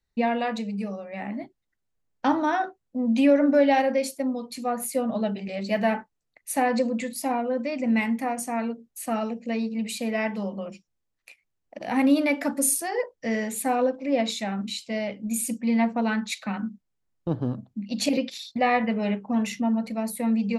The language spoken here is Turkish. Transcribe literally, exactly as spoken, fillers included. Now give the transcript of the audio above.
Milyarlarca video olur yani. Ama diyorum böyle arada işte motivasyon olabilir ya da sadece vücut sağlığı değil de mental sağlık sağlıkla ilgili bir şeyler de olur. Hani yine kapısı e, sağlıklı yaşam, işte disipline falan çıkan Hı hı. içerikler de böyle konuşma, motivasyon